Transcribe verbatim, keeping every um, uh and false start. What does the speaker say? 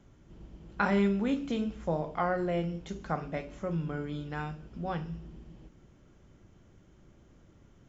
I am waiting for Arland to come back from Marina one